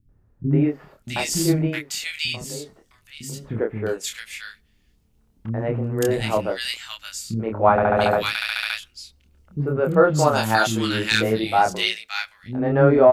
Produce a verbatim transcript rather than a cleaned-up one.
These, These activities, activities are based in Scripture, in Scripture, and they can really, they help, can us really help us make wise decisions. So the first so one I have for you is daily Bible reading. And I know you all